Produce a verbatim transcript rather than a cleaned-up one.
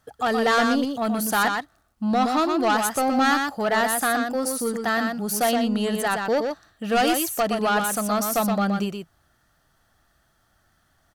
अल्लामी अनुसार महम वास्तवमा खोरासानको सुल्तान हुसैन मिर्जाको रइस परिवारसँग सम्बन्धित